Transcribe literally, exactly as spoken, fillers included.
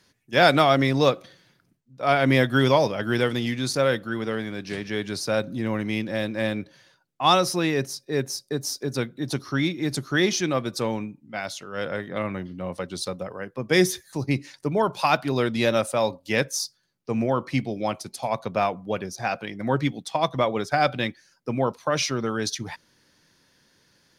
Yeah, no, I mean, look, I mean, I agree with all of it. I agree with everything you just said. I agree with everything that J J just said. You know what I mean? And and honestly, it's it's it's it's a it's a cre it's a creation of its own master, right? I, I don't even know if I just said that right, but basically, the more popular the N F L gets, the more people want to talk about what is happening. The more people talk about what is happening, the more pressure there is to